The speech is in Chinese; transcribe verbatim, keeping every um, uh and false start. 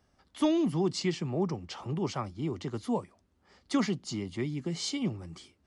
宗族其实某种程度上也有这个作用，就是解决一个信用问题。